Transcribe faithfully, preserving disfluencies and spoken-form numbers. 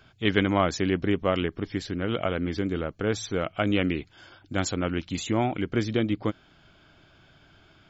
événement célébré par les professionnels à la Maison de la Presse à Niamey. Dans son allocution, le président du